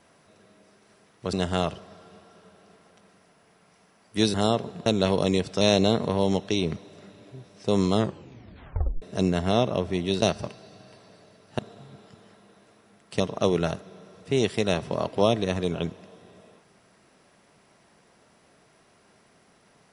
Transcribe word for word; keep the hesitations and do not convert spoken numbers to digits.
والنهار جزء النهار له أن يفطر وهو مقيم ثم النهار أو في جزء آخر كر أو لا، فيه خلاف وأقوال لأهل العلم.